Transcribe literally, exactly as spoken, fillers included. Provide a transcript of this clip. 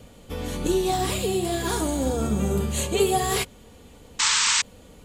Yeah, yeah, oh, yeah.